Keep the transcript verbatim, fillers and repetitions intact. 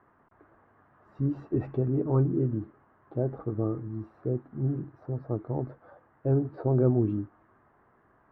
six escalier Henli Elly, quatre-vingt-dix-sept mille cent cinquante M'Tsangamouji